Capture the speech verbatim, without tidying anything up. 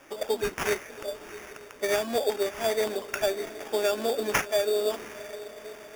uko bigiramo uruhare mukabikuramo umusaruro